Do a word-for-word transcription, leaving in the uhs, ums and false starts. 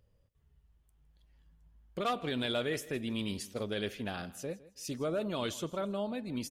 Proprio nella veste di ministro delle finanze si guadagnò il soprannome di